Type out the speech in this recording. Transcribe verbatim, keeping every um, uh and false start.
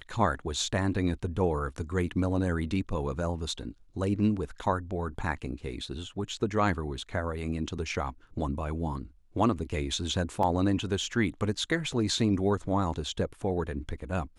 cart was standing at the door of the great millinery depot of Elvaston, laden with cardboard packing cases which the driver was carrying into the shop one by one. One of the cases had fallen into the street, but it scarcely seemed worthwhile to step forward and pick it up.